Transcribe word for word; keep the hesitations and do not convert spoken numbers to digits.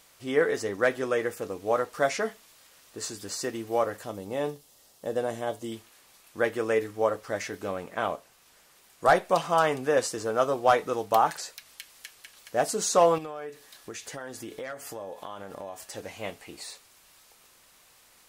Here is a regulator for the water pressure. This is the city water coming in, and then I have the regulated water pressure going out. Right behind this is another white little box. That's a solenoid which turns the airflow on and off to the handpiece.